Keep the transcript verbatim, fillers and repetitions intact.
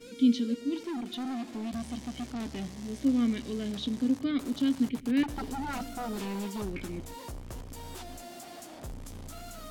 закінчили курси, вручили відповідні сертифікати. За словами Олега Шинкарука, учасники проєкту обов'язково реалізовуватимуть